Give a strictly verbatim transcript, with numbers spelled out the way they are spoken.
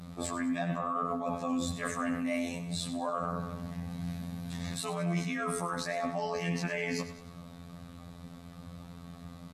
remember what those different names were. So when we hear, for example, in today's